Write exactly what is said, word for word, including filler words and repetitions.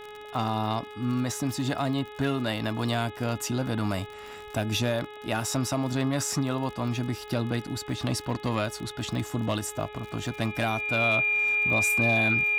a myslím si, že ani pilnej nebo nějak cílevědomý. Takže já jsem samozřejmě snil o tom, že bych chtěl být úspěšný sportovec, úspěšný fotbalista, protože tenkrát vlastně